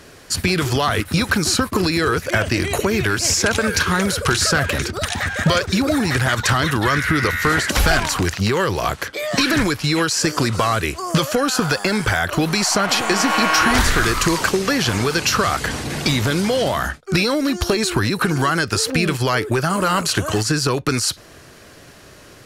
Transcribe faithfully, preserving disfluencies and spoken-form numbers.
speed of light, you can circle the Earth at the equator seven times per second. But you won't even have time to run through the first fence with your luck. Even with your sickly body, the force of the impact will be such as if you transferred it to a collision with a truck. Even more, the only place where you can run at the speed of light without obstacles is open space.